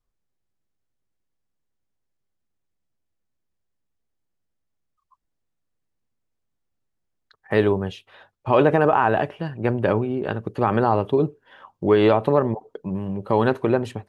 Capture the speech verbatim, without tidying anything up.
حلو ماشي. هقول لك انا بقى على اكله جامده قوي، انا كنت بعملها على طول، ويعتبر م- مكونات كلها مش محتاجه